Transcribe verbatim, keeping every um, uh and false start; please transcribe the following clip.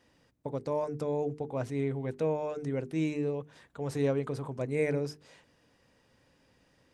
Un poco tonto, un poco así juguetón, divertido, cómo se lleva bien con sus compañeros.